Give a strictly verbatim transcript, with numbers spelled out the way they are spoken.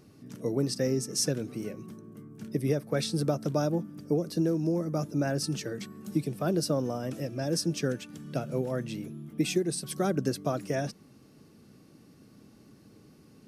or Wednesdays at seven p.m. If you have questions about the Bible or want to know more about the Madison Church, you can find us online at madison church dot org. Be sure to subscribe to this podcast